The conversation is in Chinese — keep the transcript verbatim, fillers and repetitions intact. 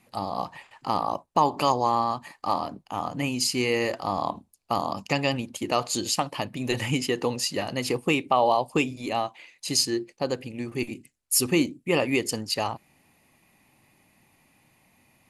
啊啊报告啊啊啊那一些啊啊，刚刚你提到纸上谈兵的那一些东西啊，那些汇报啊、会议啊，其实它的频率会只会越来越增加。